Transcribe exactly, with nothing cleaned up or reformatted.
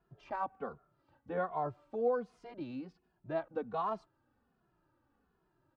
chapter. There are four cities that the gospel